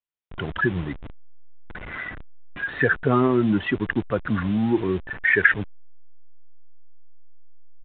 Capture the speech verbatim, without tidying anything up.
d'entrer dans l'Église. Certains ne s'y retrouvent pas toujours, euh, cherchant